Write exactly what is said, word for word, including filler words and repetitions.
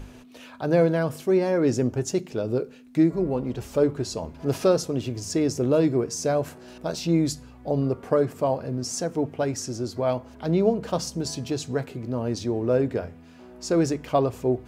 And there are now three areas in particular that Google want you to focus on. And the first one, as you can see, is the logo itself. That's used on the profile in several places as well. And you want customers to just recognize your logo. So is it colorful?